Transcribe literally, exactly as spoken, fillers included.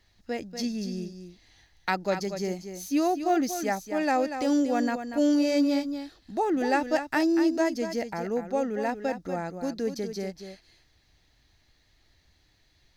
ƒe dziyiyi. Agɔdzedze siwo bɔlu sia ƒolawo te ŋu wɔna koŋue nye bɔlu la ƒe anyigbadzedze alo bɔlu la ƒe ɖɔa godo dzedze.